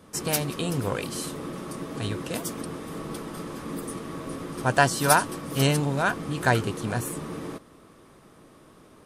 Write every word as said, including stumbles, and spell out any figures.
Understand English. Are you okay? 私は英語が理解できます。